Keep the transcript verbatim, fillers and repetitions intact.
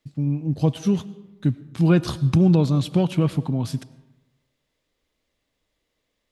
On, on croit toujours que pour être bon dans un sport, tu vois, faut commencer